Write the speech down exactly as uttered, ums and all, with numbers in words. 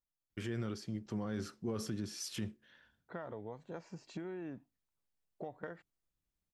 gênero assim que tu mais gosta de assistir? Cara, eu gosto de assistir qualquer.